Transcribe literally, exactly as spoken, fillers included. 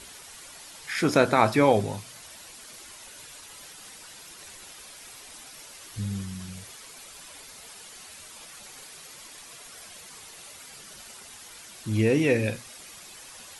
是在大叫吗？嗯，爷爷